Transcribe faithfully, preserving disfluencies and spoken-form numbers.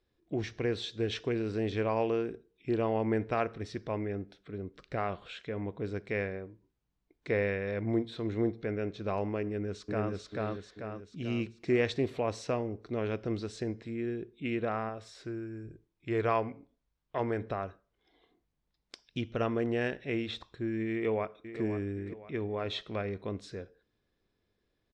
os preços das coisas em geral irão aumentar, principalmente, por exemplo, de carros, que é uma coisa que é, que é muito, somos muito dependentes da Alemanha nesse caso, nesse caso, nesse caso, nesse e caso. Que esta inflação que nós já estamos a sentir irá, se, irá aumentar. E para amanhã é isto que eu, que eu, eu acho que vai acontecer.